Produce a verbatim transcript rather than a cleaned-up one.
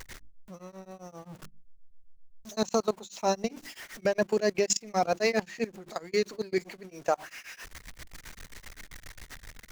अ, ऐसा तो कुछ था नहीं, मैंने पूरा गेस ही मारा था या फिर बताओ ये तो कुछ लिंक भी नहीं था।